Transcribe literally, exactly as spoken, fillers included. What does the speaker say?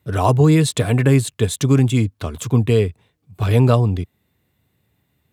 రాబోయే standardized test గురించి తలుచుకుంటే భయంగా ఉంది.